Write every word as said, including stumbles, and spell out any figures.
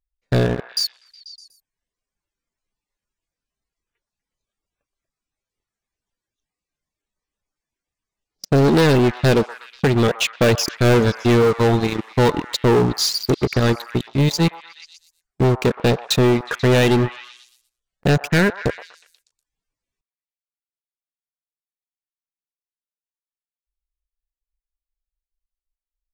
Curse. So now you've had a pretty much basic overview of all the important tools that we're going to be using. We'll get back to creating our character.